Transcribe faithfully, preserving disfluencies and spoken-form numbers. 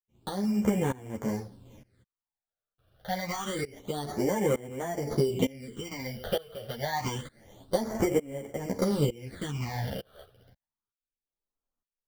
undeniable. Colorado got lower latitude during the general course of the lobby, thus giving it an earlier sunrise.